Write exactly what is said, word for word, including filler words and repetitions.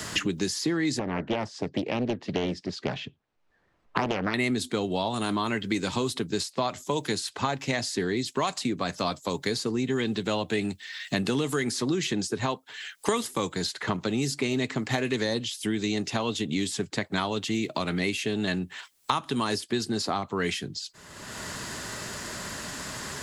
with this series and our guests at the end of today's discussion. Hi there, my name is Bill Wall, and I'm honored to be the host of this Thought Focus podcast series brought to you by Thought Focus, a leader in developing and delivering solutions that help growth-focused companies gain a competitive edge through the intelligent use of technology, automation, and optimized business operations.